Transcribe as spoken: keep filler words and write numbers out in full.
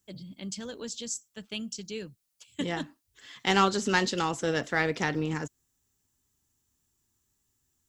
until it was just the thing to do. Yeah. And I'll just mention also that Thrive Academy has